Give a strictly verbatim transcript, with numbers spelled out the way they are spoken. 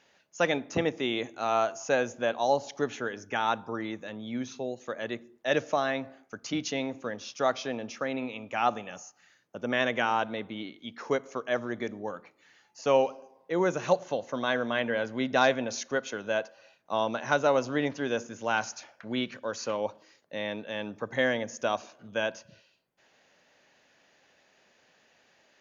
Second Timothy uh, says that all Scripture is God-breathed and useful for edi- edifying, for teaching, for instruction, and training in godliness, that the man of God may be equipped for every good work. So it was helpful for my reminder as we dive into Scripture that um, as I was reading through this this last week or so and, and preparing and stuff, that